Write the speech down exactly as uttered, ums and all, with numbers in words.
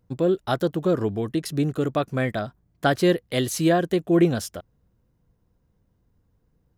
Example आतां तुका robotics बीन करपाक मेळटा, ताचेर एल सी आर तें कोडिंग आसता.